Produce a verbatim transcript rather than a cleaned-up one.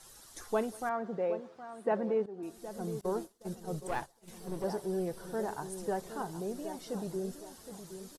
twenty-four hours a day, seven days a week, from birth until death. And it doesn't really occur to us to be like, huh, maybe I should be doing something.